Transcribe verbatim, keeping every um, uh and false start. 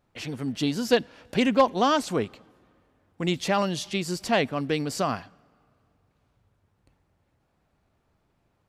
from Jesus that Peter got last week when he challenged Jesus' take on being Messiah.